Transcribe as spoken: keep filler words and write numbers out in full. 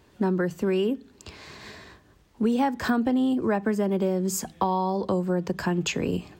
Number three, we have company representatives all over the country.